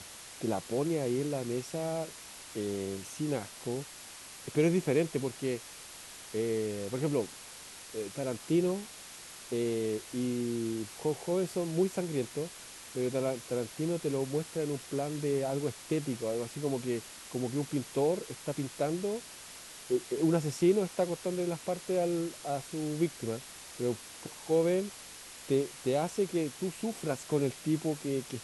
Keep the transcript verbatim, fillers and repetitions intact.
te la pone ahí en la mesa eh, sin asco, pero es diferente porque, eh, por ejemplo, eh, Tarantino eh, y Joe son muy sangrientos, pero Tara- Tarantino te lo muestra en un plan de algo estético, algo así como que, como que un pintor está pintando, eh, eh, un asesino está cortando las partes al- a su víctima, pero joven te, te hace que tú sufras con el tipo que, que